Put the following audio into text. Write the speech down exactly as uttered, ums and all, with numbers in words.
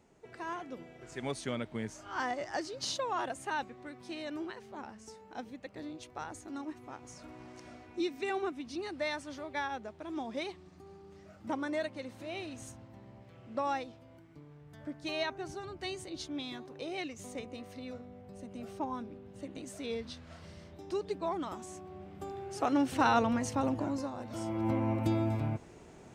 Se emociona com isso? Ah, a gente chora, sabe? Porque não é fácil. A vida que a gente passa não é fácil. E ver uma vidinha dessa jogada para morrer, da maneira que ele fez, dói. Porque a pessoa não tem sentimento. Eles sentem frio, sentem fome, sentem sede. Tudo igual nós. Só não falam, mas falam com os olhos.